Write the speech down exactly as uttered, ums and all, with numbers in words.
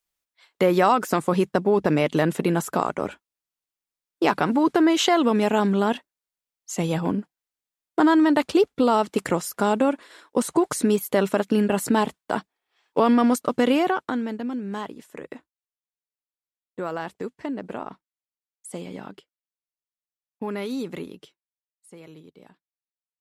Det är jag som får hitta botemedlen för dina skador. Jag kan bota mig själv om jag ramlar, säger hon. Man använder klipplav till krossskador och skogsmistel för att lindra smärta. Och om man måste operera använder man märgfrö. Du har lärt upp henne bra, säger jag. Hon är ivrig, säger Lydia.